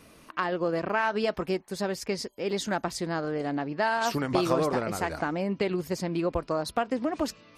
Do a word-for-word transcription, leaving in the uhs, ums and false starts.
algo de rabia, porque tú sabes que es, él es un apasionado de la Navidad. Es un embajador Vigo está, de la Navidad. Exactamente, luces en Vigo por todas partes. Bueno, pues